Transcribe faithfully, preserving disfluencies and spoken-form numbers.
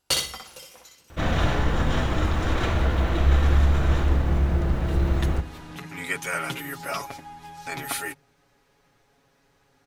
When you get that under your belt, then you're free.